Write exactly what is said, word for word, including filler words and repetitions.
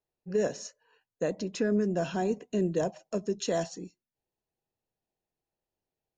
This that determined the height and depth of the chassis.